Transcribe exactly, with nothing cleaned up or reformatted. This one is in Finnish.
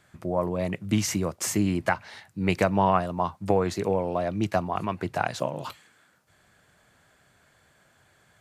puolueen visiot siitä, mikä maailma voisi olla ja mitä maailman pitäisi olla.